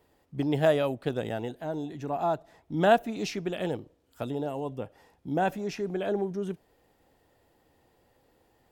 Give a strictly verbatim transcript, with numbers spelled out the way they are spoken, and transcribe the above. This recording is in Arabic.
بالنهاية أو كذا. يعني الآن الإجراءات ما في إشي بالعلم، خلينا أوضح، ما في إشي بالعلم وبجوز